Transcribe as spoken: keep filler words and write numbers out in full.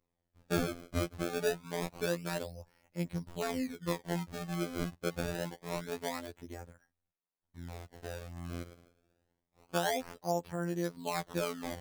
Master Metal and complained that Uncle the band on Nirvana together. False alternative lockdown